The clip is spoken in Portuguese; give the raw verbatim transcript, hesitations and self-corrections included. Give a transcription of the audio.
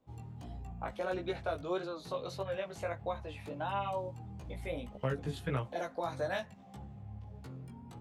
Aquela Libertadores, eu só, eu só não lembro se era quartas de final, enfim. Quartas de final. Era quarta, né?